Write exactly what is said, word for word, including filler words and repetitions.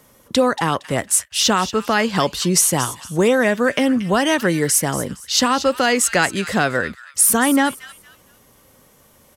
Outdoor Outfits. Shopify helps you sell. Wherever and whatever you're selling, Shopify's got you covered. Sign up